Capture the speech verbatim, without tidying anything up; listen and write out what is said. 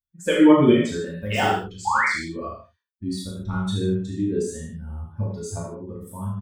Thanks to everyone who answered, and thanks to Yeah. the participants who uh, who spent the time to to do this and uh, helped us have a little bit of fun.